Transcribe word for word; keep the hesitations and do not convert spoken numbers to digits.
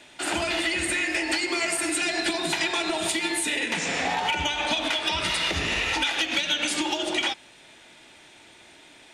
Und wir sind in niemals in seinem Kopf immer noch vierzehn. In meinem Kopf noch acht. Nach dem Battle bist du aufgewacht.